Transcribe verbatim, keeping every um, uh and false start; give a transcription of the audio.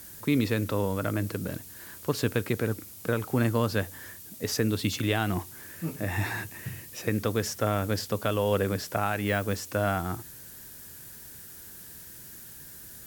Qui mi sento veramente bene. Forse perché per, per alcune cose, essendo siciliano, eh, sento questa, questo calore, quest'aria, questa...